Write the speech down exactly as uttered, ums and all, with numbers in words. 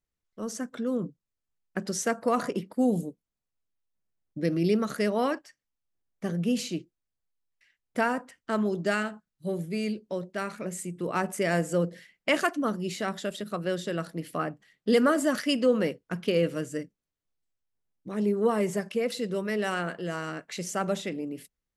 לא עושה כלום. את עושה כוח עיכוב. במילים אחרות, תרגישי. תת המודע הוביל אותך לסיטואציה הזאת. איך את מרגישה עכשיו שחבר שלך נפרד? למה זה הכי דומה, הכאב הזה? אמרה לי, וואי, זה הכאב שדומה ל... ל... כשסבא שלי נפרד.